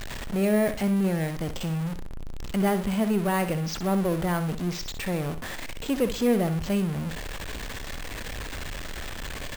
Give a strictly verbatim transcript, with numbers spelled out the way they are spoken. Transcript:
Nearer and nearer they came, and as the heavy wagons rumbled down the east trail, he could hear them plainly.